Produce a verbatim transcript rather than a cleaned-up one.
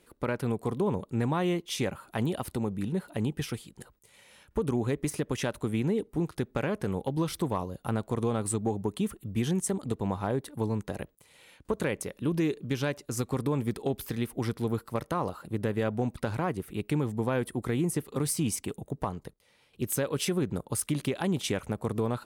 перетину кордону немає черг ані автомобільних, ані пішохідних. По-друге, після початку війни пункти перетину облаштували, а на кордонах з обох боків біженцям допомагають волонтери. По-третє, люди біжать за кордон від обстрілів у житлових кварталах, від авіабомб та градів, якими вбивають українців російські окупанти. І це очевидно, оскільки ані черг на кордонах,